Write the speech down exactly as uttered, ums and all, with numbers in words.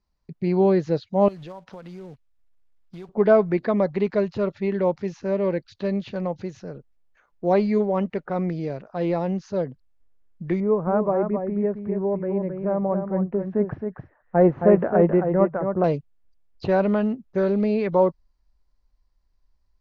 P O is a small job for you. You could have become agriculture field officer or extension officer. Why you want to come here? I answered, do you have I B P S P O main exam on twenty-sixth? I said I did not apply. Chairman, tell me about